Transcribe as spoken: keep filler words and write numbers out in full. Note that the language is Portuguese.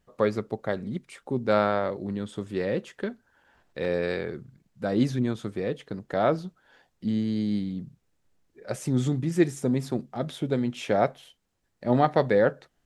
pós-apocalíptico da União Soviética, é, da ex-União Soviética, no caso. E, assim, os zumbis, eles também são absurdamente chatos. É um mapa aberto.